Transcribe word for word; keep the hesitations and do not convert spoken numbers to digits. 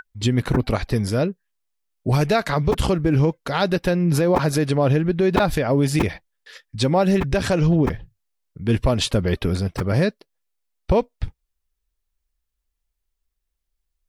جيمي كروت راح تنزل وهداك عم بدخل بالهوك عادة زي واحد زي جمال هيل بده يدافع أو يزيح. جمال هيل دخل هو بالبانش تبعته إذا انتبهت بوب